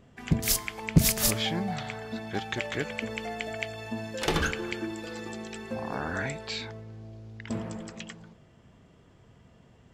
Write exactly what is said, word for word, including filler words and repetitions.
Potion. Good, good, good. Alright.